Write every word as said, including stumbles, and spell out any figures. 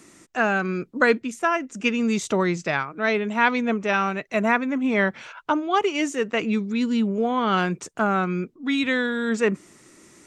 um, right, besides getting these stories down, right, and having them down and having them here, um, what is it that you really want um, readers and